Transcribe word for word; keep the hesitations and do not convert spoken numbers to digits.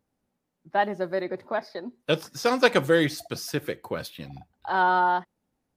That is a very good question. That sounds like a very specific question. Uh,